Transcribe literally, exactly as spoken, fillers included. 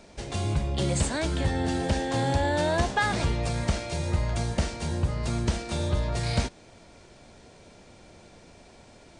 Il est cinq heures, Paris.